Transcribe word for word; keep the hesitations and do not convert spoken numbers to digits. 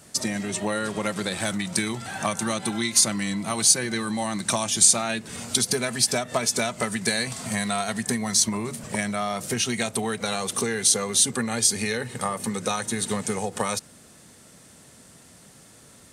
Standards were, whatever they had me do uh, throughout the weeks. I mean, I would say they were more on the cautious side. Just did every step by step every day, and uh, everything went smooth, and uh, officially got the word that I was clear. So it was super nice to hear uh, from the doctors going through the whole process.